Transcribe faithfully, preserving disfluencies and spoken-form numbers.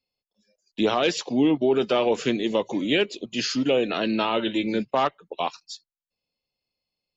Die High School wurde daraufhin evakuiert und die Schüler in einen nahegelegenen Park gebracht.